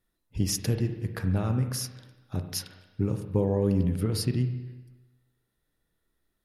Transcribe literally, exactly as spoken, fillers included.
He studied economics at Loughborough University.